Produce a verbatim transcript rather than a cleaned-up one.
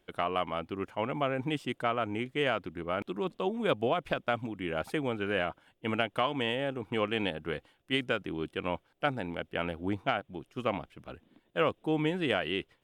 ကာလမှာသူတို့ထောင်ထဲမှာလည်းနှစ်ရှည်ကာလနေခဲ့ရသူတွေပါသူတို့သုံးရဲ့ဘဝဖြတ်တန်းမှုတွေကစိတ်ဝင်စားစရာအင်မတန်ကောင်းမယ်လို့မျှော်လင့်တဲ့အတွက်ပြည်သက်တွေကိုကျွန်တော်တတ်နိုင်မှပြန်လဲဝေငှဖို့ကြိုးစားမှာဖြစ်ပါတယ်အဲ့တော့ကိုမင်းစရာရေး